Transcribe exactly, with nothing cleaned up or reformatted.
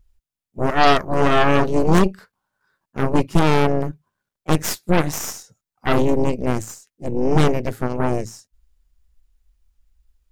We are, we are unique, and we can express our uniqueness in many different ways.